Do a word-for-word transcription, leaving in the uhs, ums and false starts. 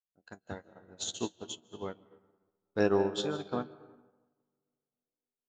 va a encantar, la verdad es súper, súper bueno. Pero sí, básicamente.